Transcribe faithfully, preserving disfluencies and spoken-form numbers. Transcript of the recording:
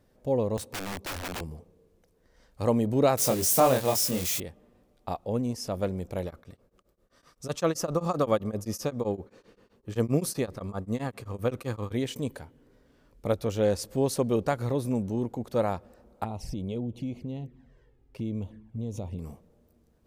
polorozplynutého hromu. Hromy burácali stále hlasnejšie a oni sa veľmi preľakli. Začali sa dohadovať medzi sebou, že musia tam mať nejakého veľkého hriešnika, pretože spôsobil tak hroznú búrku, ktorá asi neutíchne, kým nezahynú.